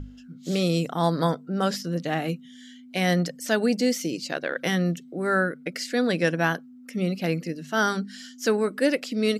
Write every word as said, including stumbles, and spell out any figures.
me all mo- most of the day. And so we do see each other, and we're extremely good about communicating through the phone. So we're good at communicating